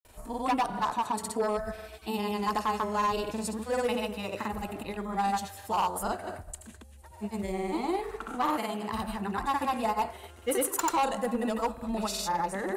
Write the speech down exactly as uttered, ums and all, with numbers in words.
blend out that contour and the highlight, just really make it kind of like an airbrushed, flawless look. And then, last thing I have not tried yet, this is called the Miracle Moisturizer.